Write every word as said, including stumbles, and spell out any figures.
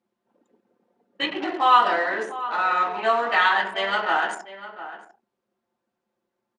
Thinking of fathers, um, you know, our dads, they love us.